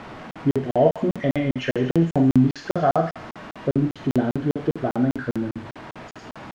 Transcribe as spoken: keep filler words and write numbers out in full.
Wir brauchen eine Entscheidung vom Ministerrat, damit die Landwirte planen können.